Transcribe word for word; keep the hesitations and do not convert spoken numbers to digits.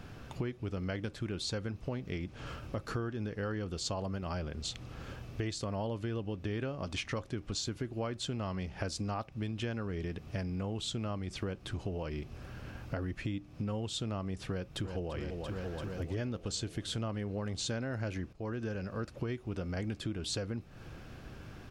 quake with a magnitude of seven point eight occurred in the area of the Solomon Islands. Based on all available data, a destructive Pacific-wide tsunami has not been generated and no tsunami threat to Hawaii. I repeat, no tsunami threat to Hawaii. Again, the Pacific Tsunami Warning Center has reported that an earthquake with a magnitude of seven